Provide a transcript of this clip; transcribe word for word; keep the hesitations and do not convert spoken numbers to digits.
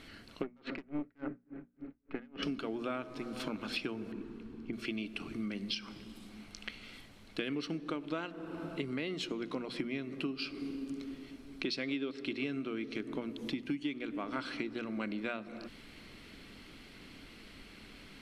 Hoy más que nunca tenemos un caudal de información infinito, inmenso. Tenemos un caudal inmenso de conocimientos que se han ido adquiriendo y que constituyen el bagaje de la humanidad.